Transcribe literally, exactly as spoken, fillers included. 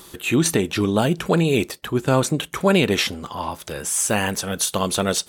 Tuesday, July twenty-eighth, two thousand twenty edition of the SANS Internet Storm Center's